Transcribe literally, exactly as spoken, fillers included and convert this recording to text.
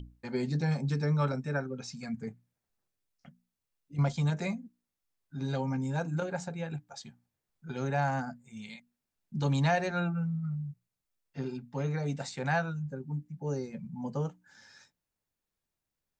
Eh, pero Yo te, yo te vengo a plantear algo lo siguiente. Imagínate, la humanidad logra salir al espacio, logra eh, dominar el, el poder gravitacional de algún tipo de motor